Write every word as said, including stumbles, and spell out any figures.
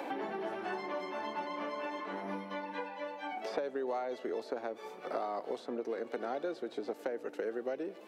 Savory-wise, we also have uh, awesome little empanadas, which is a favorite for everybody.